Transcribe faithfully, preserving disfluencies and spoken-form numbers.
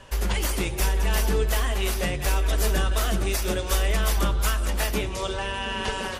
का